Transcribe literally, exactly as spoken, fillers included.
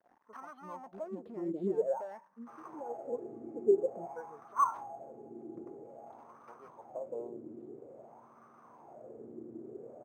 professional skincare chef there. To be looking for his job.